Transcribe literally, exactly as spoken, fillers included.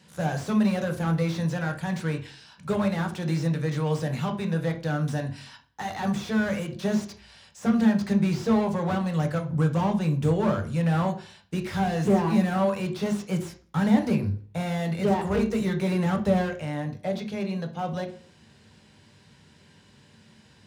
Uh, so many other foundations in our country going after these individuals and helping the victims, and I, I'm sure it just sometimes can be so overwhelming, like a revolving door, you know, because, yeah. you know, it just, it's unending. And it's yeah. great that you're getting out there and educating the public.